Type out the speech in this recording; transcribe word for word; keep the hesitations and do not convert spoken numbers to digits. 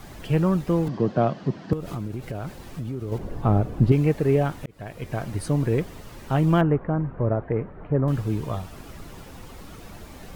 ᱠᱷᱮᱞᱳᱰ ᱫᱚ ᱜᱚᱴᱟ ᱩᱛᱛᱚᱨ ᱟᱢᱮᱨᱤᱠᱟ, ᱤᱭᱩᱨᱳᱯ ᱟᱨ ᱡᱮᱜᱮᱫ ᱨᱮᱭᱟᱜ ᱮᱴᱟᱜ ᱮᱴᱟᱜ ᱫᱤᱥᱚᱢ ᱨᱮ ᱟᱭᱢᱟ ᱞᱮᱠᱟᱱ ᱦᱚᱨᱟᱛᱮ ᱠᱷᱮᱞᱳᱰ ᱦᱩᱭᱩᱜᱼᱟ ᱾